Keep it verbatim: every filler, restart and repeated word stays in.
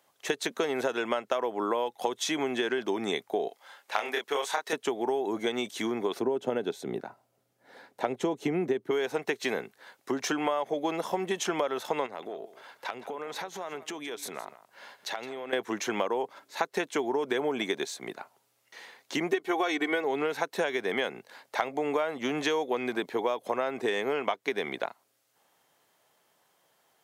최측근 인사들만 따로 불러 거취 문제를 논의했고 당대표 사퇴 쪽으로 의견이 기운 것으로 전해졌습니다. 당초 김 대표의 선택지는 불출마 혹은 험지 출마를 선언하고 당권을 사수하는 쪽이었으나 장 의원의 불출마로 사퇴 쪽으로 내몰리게 됐습니다. 김 대표가 이르면 오늘 사퇴하게 되면 당분간 윤재옥 원내대표가 권한 대행을 맡게 됩니다.